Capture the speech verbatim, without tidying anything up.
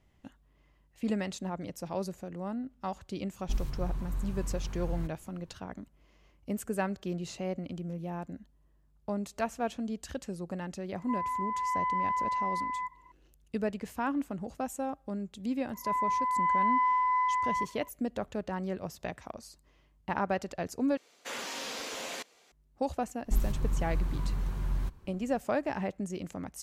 Viele Menschen haben ihr Zuhause verloren, auch die Infrastruktur hat massive Zerstörungen davongetragen. Insgesamt gehen die Schäden in die Milliarden. Und das war schon die dritte sogenannte Jahrhundertflut seit dem Jahr zweitausend. Über die Gefahren von Hochwasser und wie wir uns davor schützen können, spreche ich jetzt mit Doktor Daniel Osberghaus. Er arbeitet als Umwelt... Hochwasser ist sein Spezialgebiet. In dieser Folge erhalten Sie Informationen